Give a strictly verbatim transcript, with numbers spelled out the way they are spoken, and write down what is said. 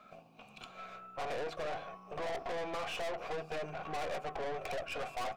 And it is going to go, go mash out with um, my ever-growing collection of five